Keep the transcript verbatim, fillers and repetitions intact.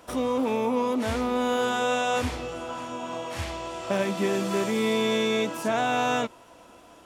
خونم اگه داری تن